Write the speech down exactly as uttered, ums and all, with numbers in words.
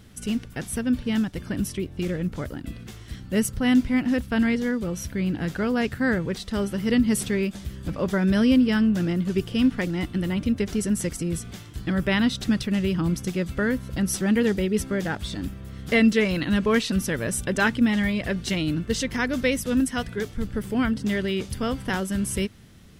sixteenth at seven p.m. at the Clinton Street Theater in Portland. This Planned Parenthood fundraiser will screen A Girl Like Her, which tells the hidden history of over a million young women who became pregnant in the nineteen fifties and sixties and were banished to maternity homes to give birth and surrender their babies for adoption. And Jane, an abortion service, a documentary of Jane. The Chicago-based women's health group performed nearly twelve thousand safe